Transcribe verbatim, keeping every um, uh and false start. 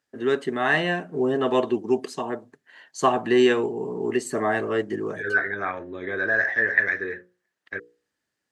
دلوقتي معايا، وهنا برضو جروب صاحب صاحب ليا و... ولسه معايا لغاية دلوقتي. جدع جدع والله جدع، لا لا حلو حلو الحته دي. حلو.